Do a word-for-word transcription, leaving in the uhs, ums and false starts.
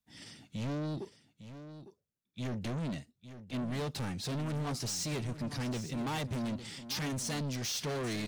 you, you, you're doing it. You're in real time. So anyone who wants to see it, who can kind of, in my opinion, transcend your stories